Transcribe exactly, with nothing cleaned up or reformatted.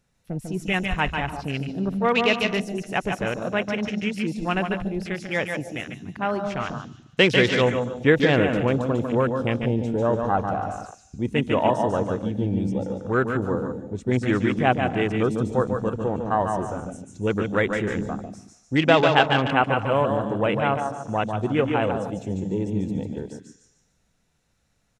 from C-SPAN's podcast team. And before we get to this week's episode, I'd like to introduce you to one of the producers here at C-SPAN, my colleague Sean. Thanks, Rachel. If you're a fan of the twenty twenty-four Campaign Trail podcast, we think you'll also like our evening newsletter, Word for Word, which brings you a recap of the day's most important political and policy events, delivered right to your inbox. Read about what happened on Capitol Hill and at the White House, and watch video highlights featuring the day's newsmakers.